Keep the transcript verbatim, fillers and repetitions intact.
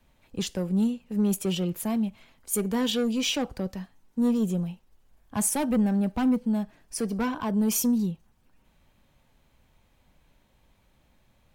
и что в ней вместе с жильцами всегда жил еще кто-то, невидимый. Особенно мне памятна судьба одной семьи.